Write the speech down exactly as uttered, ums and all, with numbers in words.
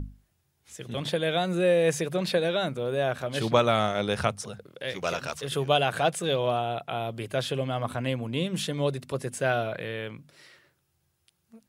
סרטון של ערן זה סרטון של ערן, אתה יודע, חמש... שהוא בא ל-אחת עשרה. שהוא בא ל-אחת עשרה. שהוא בא ל-אחת עשרה, או הביתה שלו מהמחנה אימונים, שמאוד התפוצצה.